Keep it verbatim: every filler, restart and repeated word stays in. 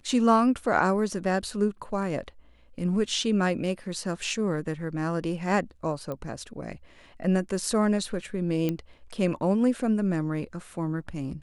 She longed for hours of absolute quiet, in which she might make herself sure that her malady had also passed away, and that the soreness which remained came only from the memory of former pain.